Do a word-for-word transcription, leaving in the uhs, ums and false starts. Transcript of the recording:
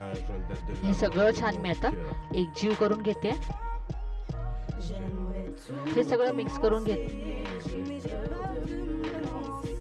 हे सगळं छान मी आता एक जीव करून घेते. हे सगळं मिक्स करून घेते.